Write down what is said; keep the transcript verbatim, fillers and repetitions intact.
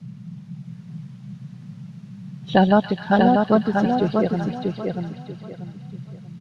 Charlotte Kalla konnte sich durch ihren